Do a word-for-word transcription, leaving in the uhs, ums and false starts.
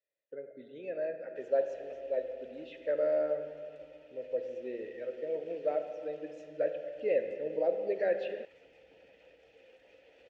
tranquilinha, né? Apesar de ser uma cidade turística, ela, como eu posso dizer, ela tem alguns hábitos ainda de cidade pequena. Tem um lado negativo.